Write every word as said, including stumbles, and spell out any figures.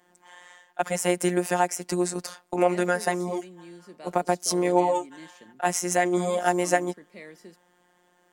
Après, ça a été de le faire accepter aux autres, aux membres de ma famille, au papa de Timéo, à ses amis, à mes amis.